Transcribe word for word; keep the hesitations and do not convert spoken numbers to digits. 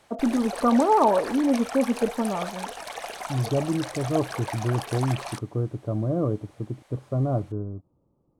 А ты был камео или же тоже персонажи? Я бы не сказал, что это было полностью какое-то камео, это все-таки персонажи.